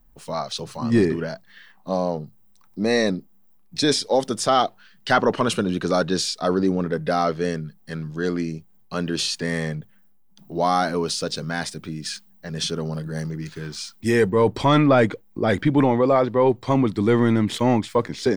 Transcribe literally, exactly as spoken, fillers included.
five. So fine, yeah. let's do that. Um, man, just off the top, capital punishment is because I just I really wanted to dive in and really understand why it was such a masterpiece and it should have won a Grammy because yeah, bro, Pun like like people don't realize, bro, Pun was delivering them songs fucking sitting